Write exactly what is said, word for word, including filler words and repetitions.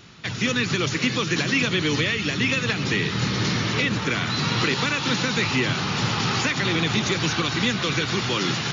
Acciones de los equipos de la Liga B B V A y la Liga Delante. Entra, prepara tu estrategia. Sácale beneficio a tus conocimientos del fútbol.